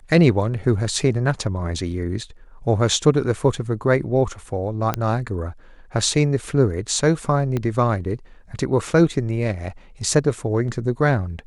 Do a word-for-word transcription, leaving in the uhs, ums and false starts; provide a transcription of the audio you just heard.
Anyone who has seen an atomizer used, or has stood at the foot of a great waterfall like Niagara, has seen the fluid so finely divided that it will float in the air instead of falling to the ground.